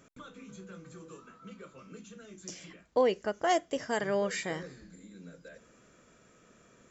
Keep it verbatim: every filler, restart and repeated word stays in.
ой какая ты хорошая